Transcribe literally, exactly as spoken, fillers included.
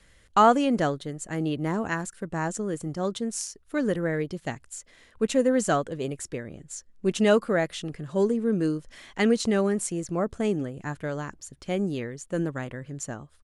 All the indulgence I need now ask for Basil is indulgence for literary defects, which are the result of inexperience, which no correction can wholly remove, and which no one sees more plainly after a lapse of ten years than the writer himself.